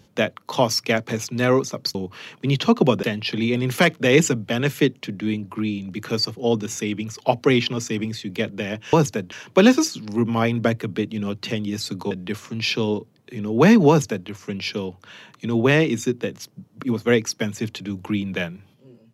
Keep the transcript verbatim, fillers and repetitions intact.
that cost gap has narrowed substantially. When you talk about that, essentially, and in fact, there is a benefit to doing green because of all the savings, operational savings you get there. What's that? But let's just remind back a bit, you know, ten years ago, the differential, you know, where was that differential? You know, where is it that it was very expensive to do green then?